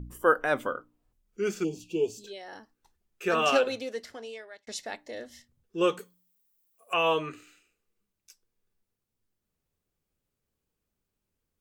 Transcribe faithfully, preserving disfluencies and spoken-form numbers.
forever. This is just... Yeah. God. Until we do the twenty-year retrospective. Look, um...